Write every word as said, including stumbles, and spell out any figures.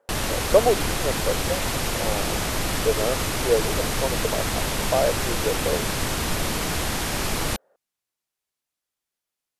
Comme au début de notre podcast, on faisait un petit jeu comme ça, on a commencé à faire des épisodes.